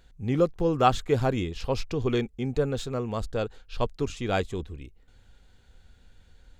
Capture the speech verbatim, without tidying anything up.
নীলোৎপল দাসকে হারিয়ে ষষ্ঠ হলেন ইন্টারন্যাশনাল মাস্টার সপ্তর্ষি রায়চৌধুরী